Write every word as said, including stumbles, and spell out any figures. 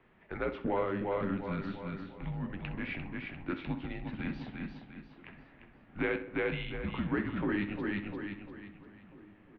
And that's why there's this, this Blue Ribbon Commission that's looking into this, this, this that, that the regulatory agency